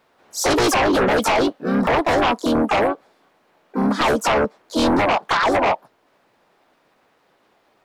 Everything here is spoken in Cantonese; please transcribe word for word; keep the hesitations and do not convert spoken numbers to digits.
小 B 仔撩女仔，唔好俾我見到，唔係就見一鑊打一鑊。